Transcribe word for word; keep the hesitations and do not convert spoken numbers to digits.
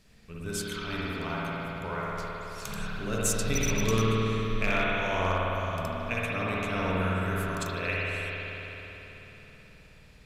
with this kind of lack of bright. Let's take a look at our um, economic calendar here for today.